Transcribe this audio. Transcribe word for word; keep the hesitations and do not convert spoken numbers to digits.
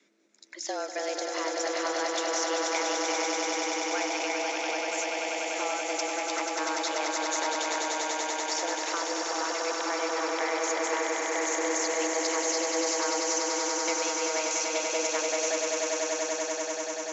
So it really depends on how electricity is getting there, where the area is, all of the different technology is, et cetera. So the problem with a lot of reported numbers is that the person is doing the testing themselves. There may be ways to make these numbers look